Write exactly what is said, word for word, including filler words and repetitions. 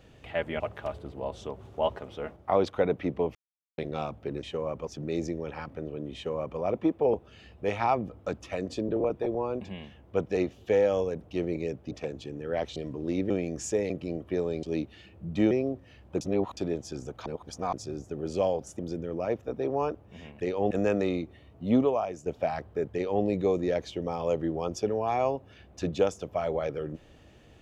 heavy on podcast as well. So welcome, sir. I always credit people for showing up and to show up. It's amazing what happens when you show up. A lot of people, they have attention to what they want, mm-hmm. but they fail at giving it the attention. They're actually believing, saying, feeling, doing. The coincidence is the coincidences, the results, things in their life that they want. Mm-hmm. They only, and then they utilize the fact that they only go the extra mile every once in a while to justify why they're